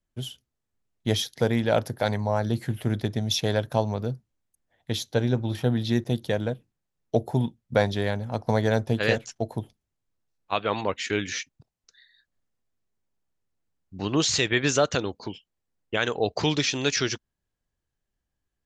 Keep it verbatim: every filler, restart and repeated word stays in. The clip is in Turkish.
Yaşıtlarıyla artık hani mahalle kültürü dediğimiz şeyler kalmadı. Yaşıtlarıyla buluşabileceği tek yerler okul bence yani. Aklıma gelen tek yer Evet. okul. Abi ama bak şöyle düşün. Bunun sebebi zaten okul. Yani okul dışında çocuk